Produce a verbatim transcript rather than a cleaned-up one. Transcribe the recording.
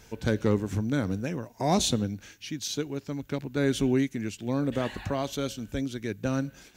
will take over from them. And they were awesome. And she'd sit with them a couple days a week and just learn about the process and things that get done.